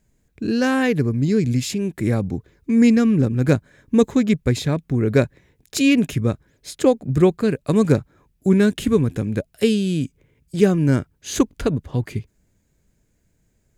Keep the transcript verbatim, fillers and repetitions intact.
ꯂꯥꯏꯔꯕ ꯃꯤꯑꯣꯏ ꯂꯤꯁꯤꯡ ꯀꯌꯥꯕꯨ ꯃꯤꯅꯝꯂꯝꯂꯒ ꯃꯈꯣꯏꯒꯤ ꯄꯩꯁꯥ ꯄꯨꯔꯒ ꯆꯦꯟꯈꯤꯕ ꯁ꯭ꯇꯣꯛ ꯕ꯭ꯔꯣꯀꯔ ꯑꯃꯒ ꯎꯅꯈꯤꯕ ꯃꯇꯝꯗ ꯑꯩ ꯌꯥꯝꯅ ꯁꯨꯛꯊꯕ ꯐꯥꯎꯈꯤ ꯫